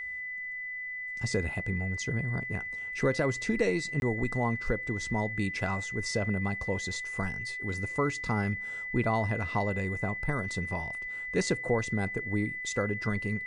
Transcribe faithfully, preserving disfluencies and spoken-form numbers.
I said a happy moment survey, right? Yeah. She writes, I was two days into a week-long trip to a small beach house with seven of my closest friends. It was the first time we'd all had a holiday without parents involved. This, of course, meant that we started drinking